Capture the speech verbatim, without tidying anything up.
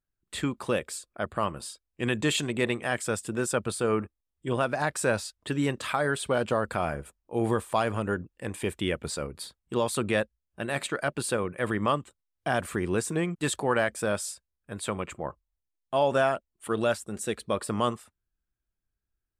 Two clicks, I promise. In addition to getting access to this episode, you'll have access to the entire Swag archive, over five hundred fifty episodes. You'll also get an extra episode every month, ad-free listening, Discord access, and so much more. All that for less than six bucks a month.